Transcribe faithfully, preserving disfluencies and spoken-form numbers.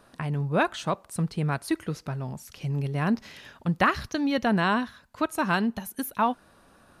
einem Workshop zum Thema Zyklusbalance kennengelernt und dachte mir danach kurzerhand, das ist auch